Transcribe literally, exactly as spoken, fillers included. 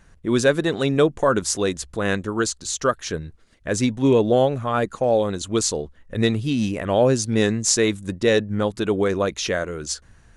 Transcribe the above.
It was evidently no part of Slade's plan to risk destruction, as he blew a long high call on his whistle, and then he and all his men save the dead melted away like shadows.